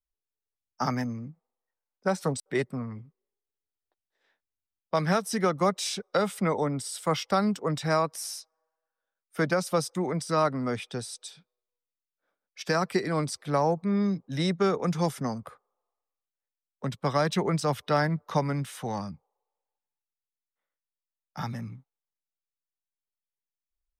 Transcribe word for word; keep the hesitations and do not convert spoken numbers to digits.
Amen. Lasst uns beten. Barmherziger Gott, öffne uns Verstand und Herz für das, was du uns sagen möchtest. Stärke in uns Glauben, Liebe und Hoffnung und bereite uns auf dein Kommen vor. Amen.